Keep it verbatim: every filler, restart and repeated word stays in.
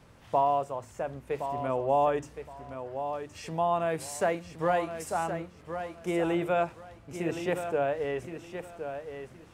Bars are seven fifty mil wide. Shimano Saint brakes and gear lever. You see the shifter is